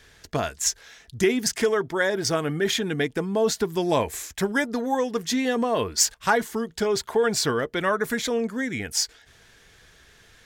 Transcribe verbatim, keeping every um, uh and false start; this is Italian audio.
buds. Dave's Killer Bread is on a mission to make the most of the loaf, to rid the world of G M Os, high fructose corn syrup, and artificial ingredients.